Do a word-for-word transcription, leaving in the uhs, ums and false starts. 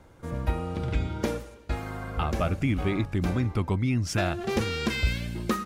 A partir de este momento comienza